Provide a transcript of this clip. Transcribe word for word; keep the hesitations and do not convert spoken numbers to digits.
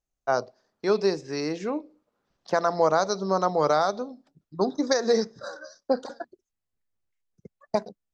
Eu desejo que a namorada do meu namorado nunca envelheça.